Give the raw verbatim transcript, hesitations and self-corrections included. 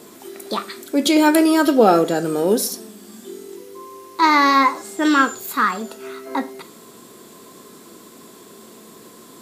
Yeah. Would you have any other wild animals? Uh, some outside. A